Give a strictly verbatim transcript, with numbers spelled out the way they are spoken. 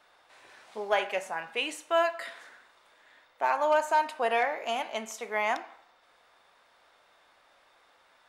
Like us on Facebook. Follow us on Twitter and Instagram.